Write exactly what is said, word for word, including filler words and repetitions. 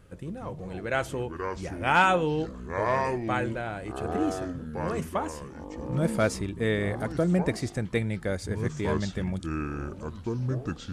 o con el brazo llagado, con la espalda hecha triza. No es fácil. No es fácil. Eh, actualmente existen técnicas efectivamente mucho. Eh, actualmente existen